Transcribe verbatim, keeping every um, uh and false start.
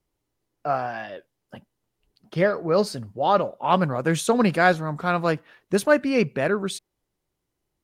uh, like Garrett Wilson, Waddle, Amon-Ra. There's so many guys where I'm kind of like, this might be a better receiver